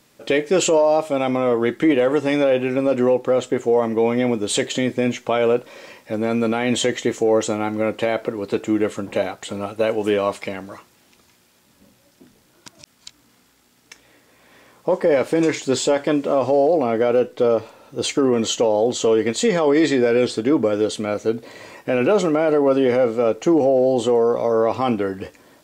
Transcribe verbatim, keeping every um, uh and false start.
Take this off, and I'm going to repeat everything that I did in the drill press before. I'm going in with the sixteenth inch pilot and then the nine sixty-fourths, and I'm going to tap it with the two different taps, and that will be off camera. Okay, I finished the second uh, hole, and I got it uh, the screw installed, so you can see how easy that is to do by this method. And it doesn't matter whether you have uh, two holes or, or a hundred.